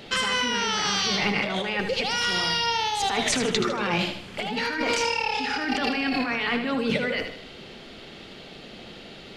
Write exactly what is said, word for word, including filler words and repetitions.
Zach and I were out here, and, and a lamp hit the floor. Spike started to cry, and he heard it. He heard the lamp, Ryan. I know he heard it.